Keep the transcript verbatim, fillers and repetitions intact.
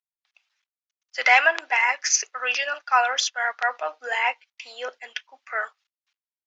The Diamondbacks' original colors were purple, black, teal, and copper.